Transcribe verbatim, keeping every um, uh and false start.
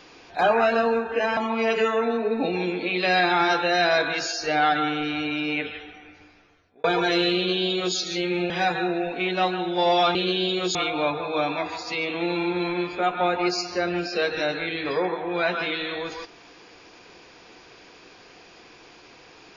أَوَلَوْ كَانُوا يَدْعُوهُمْ إِلَىٰ عَذَابِ السَّعِيرِ وَمَن يُسْلِمْ وَجْهَهُ إِلَى اللَّهِ وَهُوَ مُحْسِنٌ فَقَدِ اسْتَمْسَكَ بِالْعُرْوَةِ الْوُثْقَىٰ